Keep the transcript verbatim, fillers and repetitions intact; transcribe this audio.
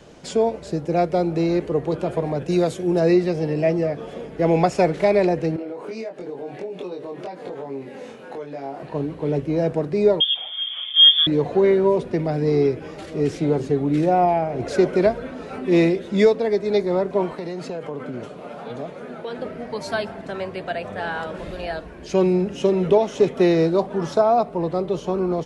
Se tratan de propuestas formativas, una de ellas en el área, digamos, más cercana a la tecnología, pero con puntos de contacto con, con, la, con, con la actividad deportiva, videojuegos, temas de eh, ciberseguridad, etcétera, eh, y otra que tiene que ver con gerencia deportiva, ¿no? ¿Cuántos cupos hay justamente para esta oportunidad? Son, son dos, este, dos cursadas, por lo tanto son unos